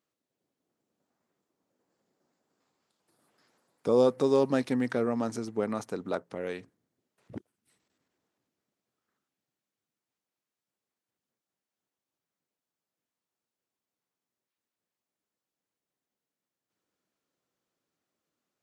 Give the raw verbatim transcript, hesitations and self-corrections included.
Todo, todo My Chemical Romance es bueno hasta el Black Parade.